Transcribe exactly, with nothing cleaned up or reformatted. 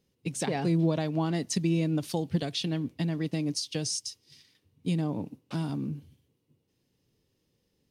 exactly yeah. what I want it to be in the full production and, and everything. It's just, you know, um,